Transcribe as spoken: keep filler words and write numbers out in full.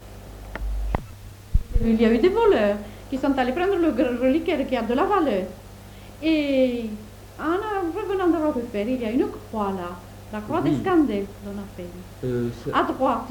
Il y a eu des voleurs qui sont allés prendre le reliquaire qui a de la valeur. Et en revenant de la rue, il y a une croix là, la croix oui. des Scandales, on appelle. Euh, à droite.